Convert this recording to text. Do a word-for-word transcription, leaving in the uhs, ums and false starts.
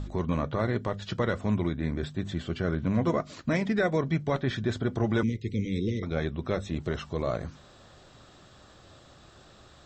Coordonatoare, participarea Fondului de Investiții Sociale din Moldova, înainte de a vorbi poate și despre problematica mai largă a educației preșcolare.